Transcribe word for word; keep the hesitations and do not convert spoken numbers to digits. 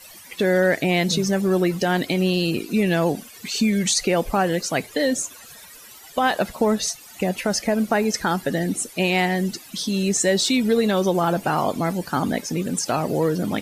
actor, and she's never really done any, you know, huge scale projects like this. But of course, you gotta trust Kevin Feige's confidence, and he says she really knows a lot about Marvel Comics and even Star Wars and like